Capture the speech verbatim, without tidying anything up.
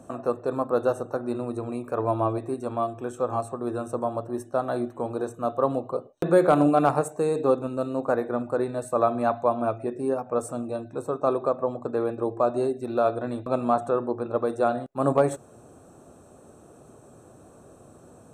તોતેરમાં પ્રજાસત્તાક દિનની ઉજવણી કરવામાં આવી હતી, જેમાં અંકલેશ્વર હાંસોટ વિધાનસભા મત વિસ્તારના યુથ કોંગ્રેસના પ્રમુખ દિલીપભાઈ કાનુંગાના હસ્તે ધ્વજવંદનનો કાર્યક્રમ કરીને સલામી આપવામાં આવી હતી। આ પ્રસંગે અંકલેશ્વર તાલુકા પ્રમુખ દેવેન્દ્ર ઉપાધ્યાય, જિલ્લા અગ્રણી મગન માસ્ટર ભૂપેન્દ્રભાઈ જાની, મનુભાઈ